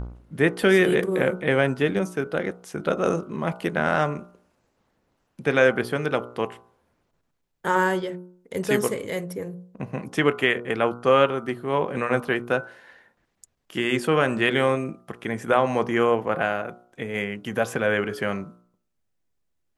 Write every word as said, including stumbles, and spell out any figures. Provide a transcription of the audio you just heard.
De hecho, Sí, e- e- pues. Evangelion se, tra- se trata más que nada de la depresión del autor. Ah, ya. Sí, Entonces, por, ya entiendo. ujú. Sí, porque el autor dijo en una entrevista que hizo Evangelion porque necesitaba un motivo para eh, quitarse la depresión.